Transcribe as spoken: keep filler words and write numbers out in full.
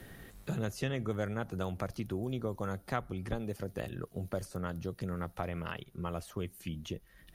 La nazione è governata da un partito unico con a capo il Grande Fratello, un personaggio che non appare mai, ma la sua effigie